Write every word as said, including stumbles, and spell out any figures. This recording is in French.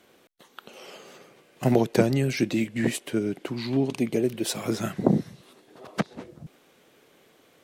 En Bretagne, je déguste toujours des galettes de sarrasin.